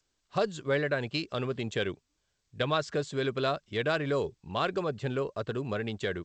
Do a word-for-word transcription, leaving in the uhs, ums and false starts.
హజ్ వెళ్లడానికి అనుమతించారు. డమాస్కస్ వెలుపల ఎడారిలో మార్గమధ్యంలో అతడు మరణించాడు.